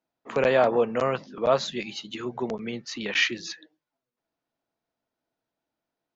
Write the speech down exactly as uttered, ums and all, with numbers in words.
n'imfura yabo North basuye iki gihugu mu minsi yashize